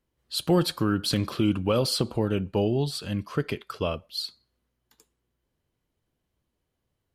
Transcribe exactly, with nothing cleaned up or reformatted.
Sports groups include well-supported bowls and cricket clubs.